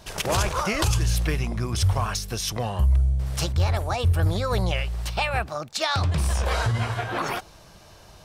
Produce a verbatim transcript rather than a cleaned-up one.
Why did the spitting goose cross the swamp? To get away from you and your terrible jokes.